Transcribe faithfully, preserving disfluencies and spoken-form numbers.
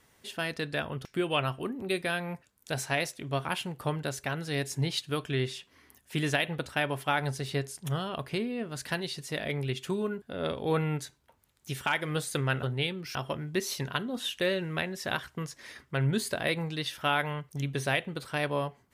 Reichweite der spürbar nach unten gegangen. Das heißt, überraschend kommt das Ganze jetzt nicht wirklich. Viele Seitenbetreiber fragen sich jetzt, na, okay, was kann ich jetzt hier eigentlich tun? Und die Frage müsste man Unternehmen auch ein bisschen anders stellen, meines Erachtens. Man müsste eigentlich fragen, liebe Seitenbetreiber,